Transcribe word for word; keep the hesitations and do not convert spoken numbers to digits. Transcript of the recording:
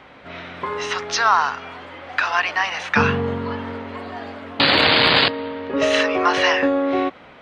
そっちは変わりないですか？すみません。